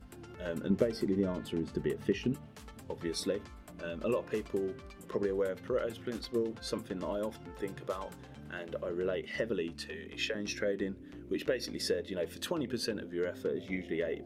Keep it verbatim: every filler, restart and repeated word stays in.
Um, and basically the answer is to be efficient, obviously. Um, a lot of people are probably aware of Pareto's principle, something that I often think about and I relate heavily to exchange trading, which basically said, you know, for twenty percent of your effort is usually eighty